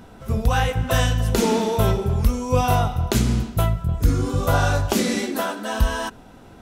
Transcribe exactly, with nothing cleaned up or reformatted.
The white man's war, Rua, Rua Kinana.